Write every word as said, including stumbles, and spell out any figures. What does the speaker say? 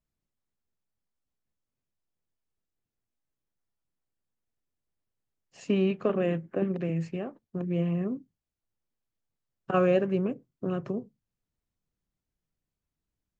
Sí, correcto, en Grecia. Muy bien. A ver, dime, una tú.